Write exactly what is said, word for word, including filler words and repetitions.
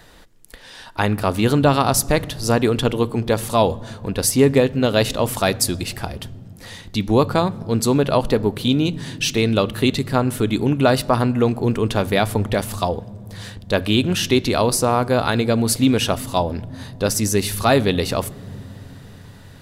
Ein gravierenderer Aspekt sei die Unterdrückung der Frau und das hier geltende Recht auf Freizügigkeit. Die Burka und somit auch der Burkini stehen laut Kritikern für die Ungleichbehandlung und Unterwerfung der Frau. Dagegen steht die Aussage einiger muslimischer Frauen, dass sie sich freiwillig auf